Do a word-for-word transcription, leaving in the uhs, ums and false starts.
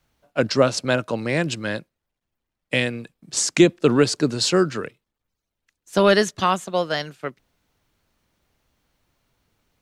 address medical management and skip the risk of the surgery. So it is possible then for